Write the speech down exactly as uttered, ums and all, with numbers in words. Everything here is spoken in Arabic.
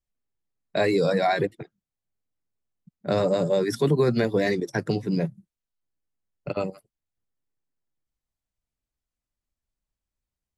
ايوه ايوه عارفها. اه اه اه بيدخلوا جوه دماغه يعني بيتحكموا في دماغه. اه